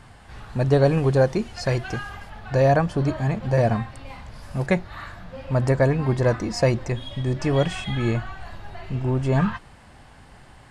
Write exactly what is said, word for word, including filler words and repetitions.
મધ્યકાલીન ગુજરાતી સાહિત્ય દયારામ સુધી અને દયારામ. ઓકે, મધ્યકાલીન ગુજરાતી સાહિત્ય દ્વિતીય વર્ષ બીએ ગુજ એમ